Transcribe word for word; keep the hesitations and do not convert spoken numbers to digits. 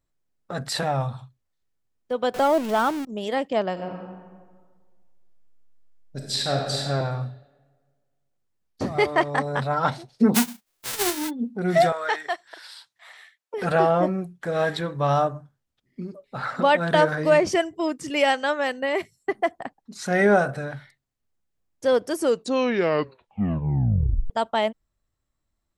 अच्छा। तो बताओ राम मेरा क्या लगा। अच्छा अच्छा। अ, राम। रुक जाओ भाई। राम का जो बाप। बहुत अरे टफ भाई। क्वेश्चन पूछ लिया ना मैंने। सही बात है। सोचो सोचो यार। बता पाए।